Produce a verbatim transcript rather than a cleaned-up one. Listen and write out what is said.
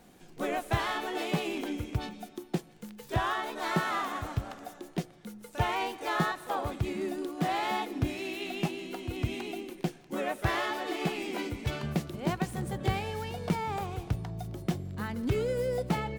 We're a family, darling, I thank God for you and me. We're a family. Ever since the day we met, I knew that